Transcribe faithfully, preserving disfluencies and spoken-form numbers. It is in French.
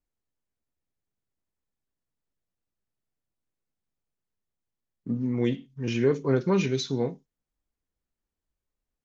Oui, j'y vais, honnêtement, j'y vais souvent.